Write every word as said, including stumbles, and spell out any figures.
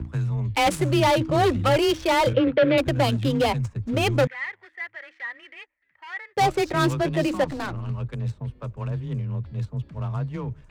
S B I कोल बड़ी शैल internet banking है। मैं बगैर कुछ परेशानी दे फौरन पैसे ट्रांसफर करी सकना।